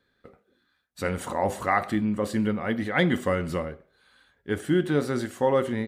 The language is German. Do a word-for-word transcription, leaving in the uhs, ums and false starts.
Seine Frau fragte ihn, was ihm denn eigentlich eingefallen sei. Er fühlte, dass er sie vorläufig